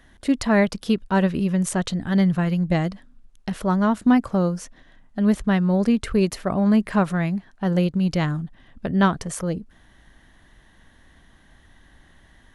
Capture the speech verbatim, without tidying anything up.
Too tired to keep out of even such an uninviting bed, I flung off my clothes, and with my moldy tweeds for only covering, I laid me down, but not to sleep.